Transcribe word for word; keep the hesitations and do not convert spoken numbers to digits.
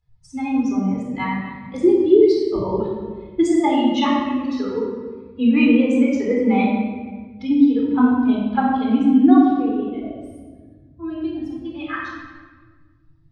His name's on it, isn't there? Isn't it beautiful? This is a Jack Little. He really is little, isn't he? Dinky little pumpkin. Pumpkin. He's lovely.